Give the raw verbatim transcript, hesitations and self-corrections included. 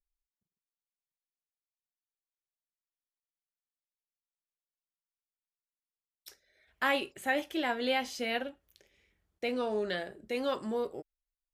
Ay, ¿sabes que la hablé ayer? Tengo una. Tengo mu-